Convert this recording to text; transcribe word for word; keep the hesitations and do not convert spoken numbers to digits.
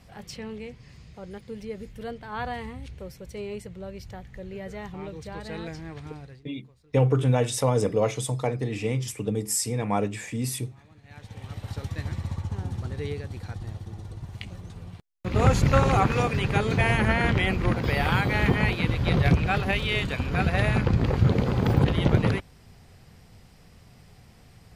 अच्छे होंगे। और नटुल जी अभी तुरंत आ रहे हैं तो सोचे यहीं से ब्लॉग स्टार्ट कर लिया जाए। हम लोग जा रहे हैं। Tem a oportunidade de, sei lá, exemplo, eu acho que você é um cara inteligente, estuda medicina, é uma área difícil. दोस्तों हम लोग निकल गए हैं, मेन रोड पे आ गए हैं। ये देखिए जंगल है, ये जंगल है। चलिए बने रहिए।